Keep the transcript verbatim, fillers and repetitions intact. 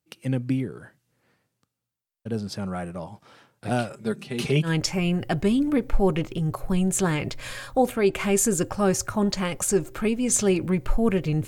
in a beer. That doesn't sound right at all. Uh, They're cake. nineteen are being reported in Queensland. All three cases are close contacts of previously reported infections.